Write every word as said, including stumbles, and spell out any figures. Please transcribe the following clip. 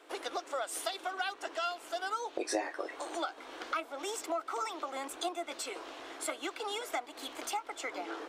We could look for a safer route to Gull Citadel? Exactly. Look, I've released more cooling balloons into the tube, so you can use them to keep the temperature down.